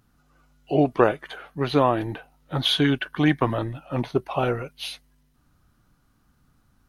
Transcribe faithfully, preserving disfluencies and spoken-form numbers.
Albrecht resigned and sued Gleiberman and the pirates.